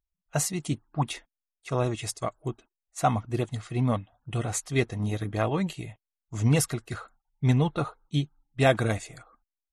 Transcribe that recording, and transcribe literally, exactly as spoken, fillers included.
осветить путь человечества от самых древних времен до расцвета нейробиологии в нескольких минутах и биографиях.